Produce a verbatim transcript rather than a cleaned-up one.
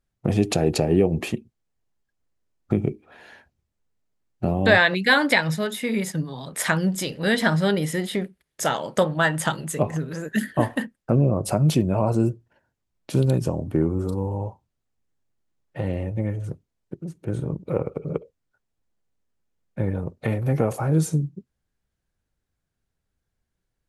那些宅宅用品，呵呵，然后对啊，你刚刚讲说去什么场景，我就想说你是去找动漫场景是哦不是？哦，还没有场景的话是就是那种比如说，哎，那个是比如说呃那个哎那个反正就是